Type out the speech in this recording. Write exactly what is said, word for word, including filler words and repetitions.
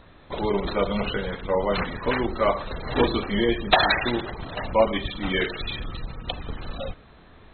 kvorum za donošenje pravovaljanih odluka. Posutni vijećnici su Babić i Jekić.